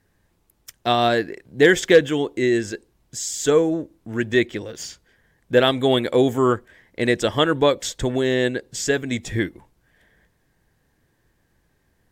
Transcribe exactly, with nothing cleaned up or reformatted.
Uh, their schedule is so ridiculous that I'm going over, and it's one hundred bucks to win seventy-two.